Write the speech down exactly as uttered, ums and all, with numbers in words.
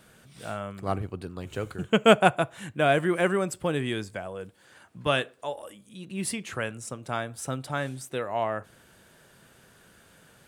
Um, a lot of people didn't like Joker. No, every everyone's point of view is valid, but uh, you, you see trends sometimes. Sometimes there are